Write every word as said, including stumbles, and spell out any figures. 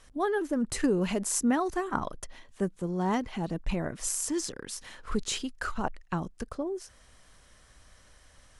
One of them, too, had smelled out that the lad had a pair of scissors, which he cut out the clothes.